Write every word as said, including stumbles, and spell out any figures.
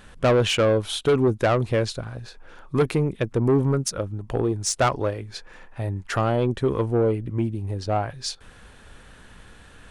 Balashov stood with downcast eyes, looking at the movements of Napoleon's stout legs, and trying to avoid meeting his eyes.